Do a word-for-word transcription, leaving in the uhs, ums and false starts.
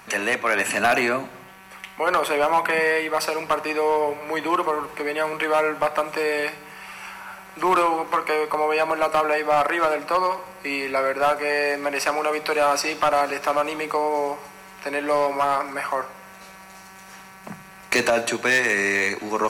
¿Qué lee por el escenario? Bueno, sabíamos que iba a ser un partido muy duro porque venía un rival bastante duro, porque como veíamos en la tabla iba arriba del todo, y la verdad que merecíamos una victoria así para el estado anímico tenerlo más mejor. ¿Qué tal, Chupe? Eh, Hugo Rojas.